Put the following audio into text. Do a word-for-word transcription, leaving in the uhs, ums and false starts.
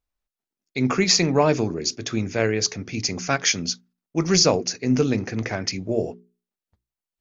Increasing rivalries between various competing factions would result in the Lincoln County War.